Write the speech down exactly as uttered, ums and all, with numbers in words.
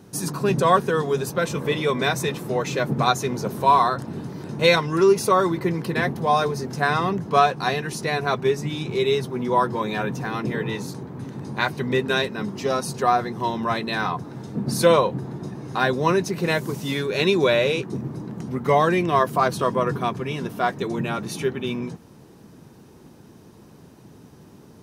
This is Clint Arthur with a special video message for Chef Bassem Zafar. Hey, I'm really sorry we couldn't connect while I was in town, but I understand how busy it is when you are going out of town. Here it is after midnight and I'm just driving home right now. So, I wanted to connect with you anyway regarding our Five Star Butter Company and the fact that we're now distributing